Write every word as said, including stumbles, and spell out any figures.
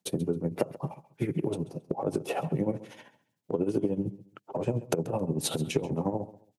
前几个这边干嘛？为什么我要一直跳？因为我在这边好像得不到什么成就，然后